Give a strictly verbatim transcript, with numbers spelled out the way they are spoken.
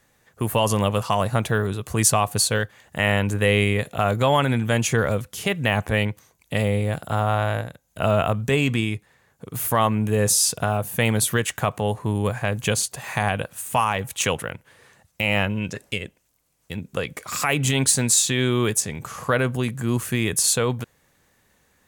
who falls in love with Holly Hunter, who's a police officer, and they uh, go on an adventure of kidnapping a uh, a baby from this uh, famous rich couple who had just had five children, and it in, like hijinks ensue. It's incredibly goofy. It's so